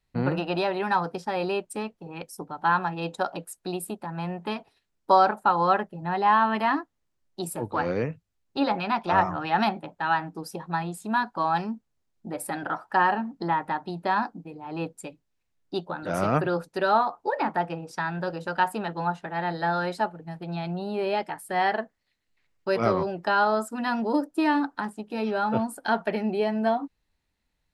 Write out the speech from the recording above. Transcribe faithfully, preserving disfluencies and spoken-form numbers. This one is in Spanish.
¿Mm? porque quería abrir una botella de leche que su papá me había dicho explícitamente, por favor, que no la abra, y se Ok. fue. Y la nena, claro, Ah, obviamente, estaba entusiasmadísima con desenroscar la tapita de la leche. Y cuando se ya. frustró, un ataque de llanto, que yo casi me pongo a llorar al lado de ella porque no tenía ni idea qué hacer. Fue todo Claro. un caos, una angustia, así que ahí vamos aprendiendo.